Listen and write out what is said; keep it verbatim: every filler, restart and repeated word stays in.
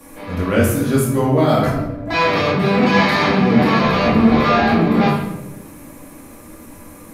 And the rest is just go wild.